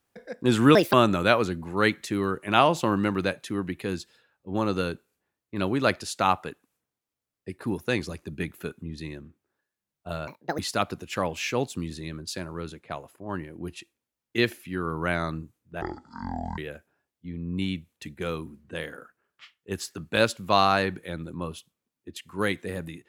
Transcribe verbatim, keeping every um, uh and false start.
It was really fun, though. That was a great tour. And I also remember that tour because one of the, you know, we like to stop at, at cool things like the Bigfoot Museum. Uh, we stopped at the Charles Schultz Museum in Santa Rosa, California, which if you're around that area, you need to go there. It's the best vibe and the most, it's great. They have the,